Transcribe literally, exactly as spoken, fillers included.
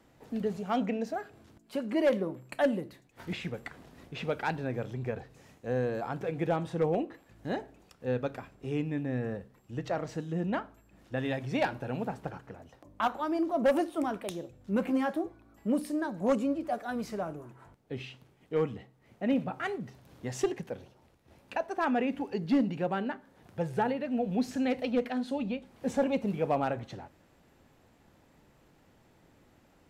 እንደዚህ ሃንግ እንስራ ችግር የለውም ቀልድ እሺ በቃ እሺ በቃ አንድ ነገር ልንገር አንተ እንግዳም ስለሆንክ በቃ ይሄንን ልጨርስልህና ለሌላ ጊዜ አንተ ደግሞ ታስተካክላለህ አቋሜን እንኳን በፍጹም አልቀየርም ምክንያቱም ሙስና ጎጂ እንጂ ጠቃሚ ስላልሆነ እሺ ይኸውልህ እኔ በአንድ የስልክ ጥሪ ቀጥታ መሬቱ እጅ እንዲገባና በዛ ላይ ደግሞ ሙስና የጠየቀን ሰውዬ እስር ቤት እንዲገባ ማድረግ ይችላል